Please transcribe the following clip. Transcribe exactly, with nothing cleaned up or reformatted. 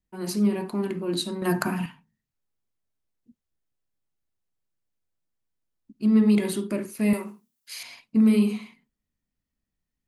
Una señora con el bolso en la cara y me miró súper feo y me,